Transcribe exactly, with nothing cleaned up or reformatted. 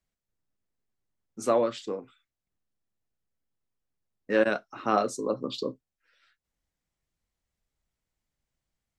Sauerstoff. Ja, ja, H ist Wasserstoff.